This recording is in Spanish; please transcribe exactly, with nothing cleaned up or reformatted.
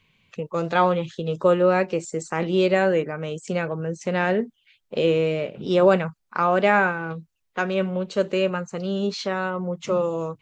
que encontraba una ginecóloga que se saliera de la medicina convencional. Eh, y bueno, ahora también mucho té de manzanilla, mucho